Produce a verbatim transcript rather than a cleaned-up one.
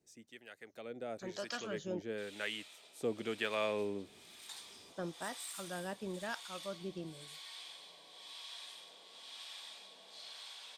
síti, v nějakém kalendáři, že si člověk může najít, co kdo dělal. Tampat, el degà tindrà el vot dirimell.